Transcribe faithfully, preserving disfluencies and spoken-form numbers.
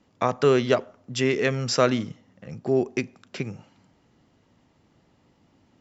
Arthur Yap J M Sali and Goh Eck Kheng